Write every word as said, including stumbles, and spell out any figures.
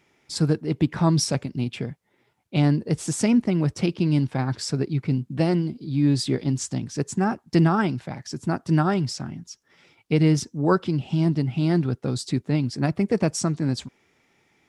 so that it becomes second nature. And it's the same thing with taking in facts so that you can then use your instincts. It's not denying facts. It's not denying science. It is working hand in hand with those two things. And I think that that's something that's